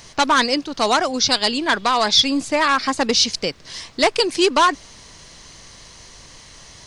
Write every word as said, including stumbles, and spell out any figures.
طبعا انتوا طوارئ وشغالين أربعة وعشرين ساعه حسب الشفتات، لكن في بعض